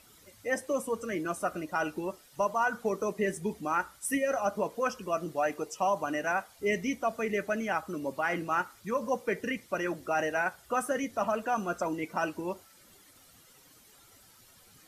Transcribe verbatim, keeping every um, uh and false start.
यस्तो सोच्नै नसक्ने खालको बबाल फोटो फेसबुकमा शेयर अथवा पोस्ट गर्नुभएको छ भनेर यदि तपाईले पनि आफ्नो मोबाइलमा यो गोप्य ट्रिक प्रयोग गरेर कसरी तहल्का मचाउने खालको